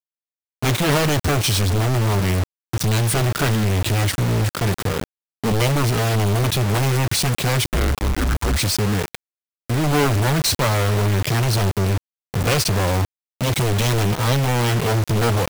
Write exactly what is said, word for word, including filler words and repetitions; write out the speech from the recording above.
Make your holiday purchases now and only with the ninety-five Credit Union Cash Rewards credit card. The members earn a limited one hundred percent cash back on every purchase they make. The rewards won't expire while your account is open, and best of all, you can redeem them online or with the mobile